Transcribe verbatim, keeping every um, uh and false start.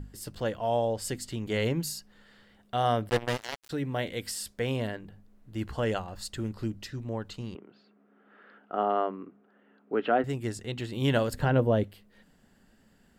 to play all sixteen games, uh, then they actually might expand the playoffs to include two more teams, um, which I think is interesting. You know, it's kind of like